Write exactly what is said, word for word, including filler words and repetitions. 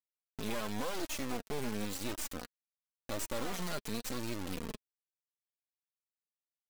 «Я мало чего помню из детства», — осторожно ответил Евгений.